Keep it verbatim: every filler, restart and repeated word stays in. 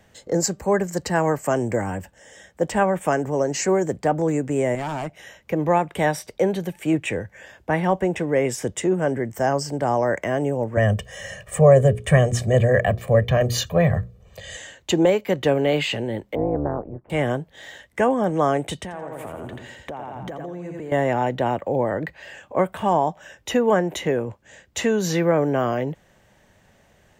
In support of the Tower Fund Drive, the Tower Fund will ensure that W B A I can broadcast into the future by helping to raise the two hundred thousand dollars annual rent for the transmitter at Four Times Square. To make a donation in any amount you can, go online to tower fund dot w b a i dot org or call two one two, two zero nine,